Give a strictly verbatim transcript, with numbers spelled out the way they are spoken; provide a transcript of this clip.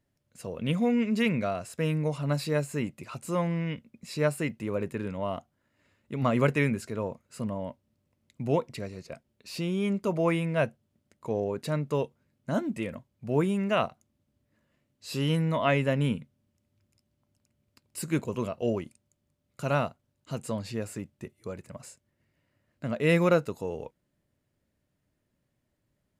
そう日本人がスペイン語を話しやすいって発音しやすいって言われてるのはまあ言われてるんですけど、そのぼ違う違う違う子音と母音がこうちゃんとなんていうの母音が子音の間につくことが多いから発音しやすいって言われてます。なんか英語だとこ